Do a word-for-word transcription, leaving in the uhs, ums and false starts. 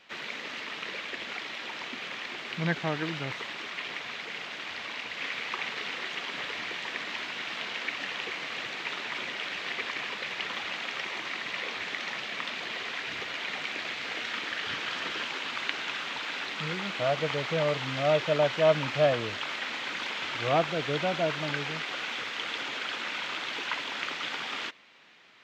मैंने खा के भी दस खा के देखें। और माशाल्लाह क्या मीठा है ये, बहुत देता था इतना मीठा।